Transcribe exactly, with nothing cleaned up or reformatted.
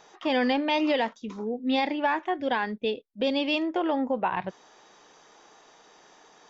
che non è meglio la tivù mi è arrivata durante Benevento Longobardo.